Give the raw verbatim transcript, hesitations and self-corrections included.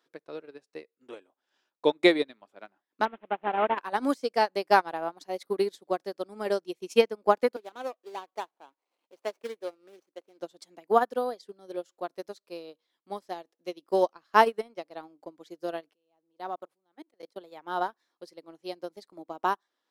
espectadores de este duelo. ¿Con qué viene Mozart, Ana? Vamos a pasar ahora a la música de cámara. Vamos a descubrir su cuarteto número diecisiete, un cuarteto llamado La Caza. Está escrito en mil setecientos ochenta y cuatro, es uno de los cuartetos que Mozart dedicó a Haydn, ya que era un compositor al que admiraba profundamente. De hecho, le llamaba, o se le conocía entonces como papá